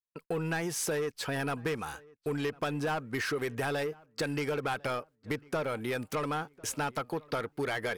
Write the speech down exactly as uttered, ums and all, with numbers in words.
उन्नाइस सय छयानब्बेमा उनले पन्जाब विश्वविद्यालय, चण्डीगढबाट वित्त र नियन्त्रणमा स्नातकोत्तर पुरा गरे।